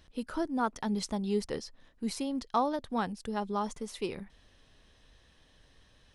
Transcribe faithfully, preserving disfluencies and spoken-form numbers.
He could not understand Eustace, who seemed all at once to have lost his fear.